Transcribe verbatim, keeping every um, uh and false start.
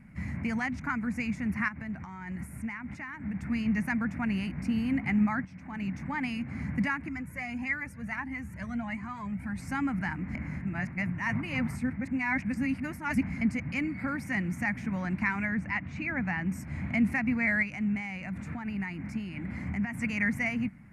The alleged conversations happened on Snapchat between December twenty eighteen and March twenty twenty. The documents say Harris was at his Illinois home for some of them. Into in-person sexual encounters at cheer events in February and May of twenty nineteen. Investigators say he